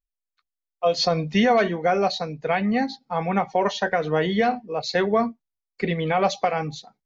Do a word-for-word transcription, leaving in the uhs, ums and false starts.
El sentia bellugar en les entranyes amb una força que esvaïa la seua criminal esperança.